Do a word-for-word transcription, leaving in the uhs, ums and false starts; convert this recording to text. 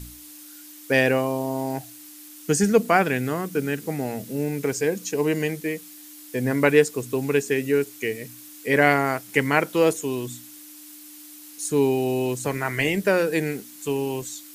Pero, pues es lo padre, ¿no? Tener como un research. Obviamente tenían varias costumbres ellos que era quemar todas sus sus ornamentas, en sus